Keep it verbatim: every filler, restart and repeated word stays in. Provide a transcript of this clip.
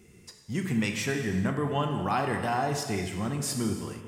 you can make sure your number one ride or die stays running smoothly.